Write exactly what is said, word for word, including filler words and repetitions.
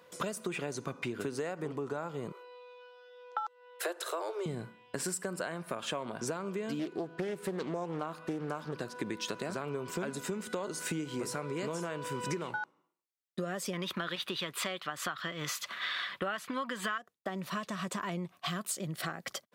Pressdurchreisepapiere für Serbien, Bulgarien. Vertrau mir. Es ist ganz einfach, schau mal. Sagen wir, die O P findet morgen nach dem Nachmittagsgebet statt, ja? Sagen wir um fünf. Also fünf dort ist vier hier. Was haben wir jetzt? neun Uhr einundfünfzig, genau. Du hast ja nicht mal richtig erzählt, was Sache ist. Du hast nur gesagt, dein Vater hatte einen Herzinfarkt.